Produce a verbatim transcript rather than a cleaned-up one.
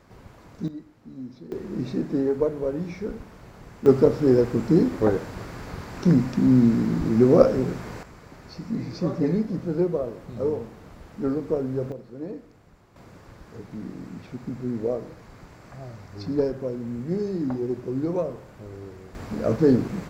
Et, et, et c'était Van Walich, le café d'à côté, ouais. qui, qui le voit, c'était lui qui faisait mal. Mmh. Alors, le local lui appartenait, et puis il s'occupait du bal. Ah, oui. S'il n'avait pas diminué, il n'aurait pas eu de bal. Euh... Enfin,